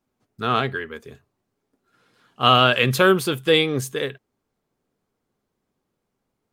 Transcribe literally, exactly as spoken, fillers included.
No, I agree with you. Uh, in terms of things that